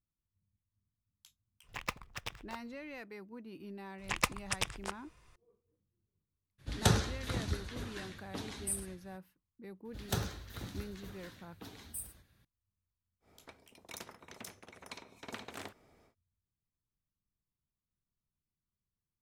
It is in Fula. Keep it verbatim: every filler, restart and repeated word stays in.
Nigeria ɓe gudi inare ya hakima. Nigeria ɓe gudi Yankari Game Reserve, ɓe gudi Minjibir Park.